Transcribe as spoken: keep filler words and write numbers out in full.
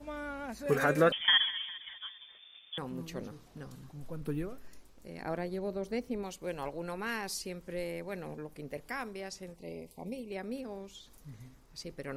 Full Hatlot. No, mucho no. no, no. ¿Cuánto lleva? Eh, ahora llevo dos décimos, bueno, alguno más, siempre, bueno, lo que intercambias entre familia, amigos, uh-huh. así, pero no.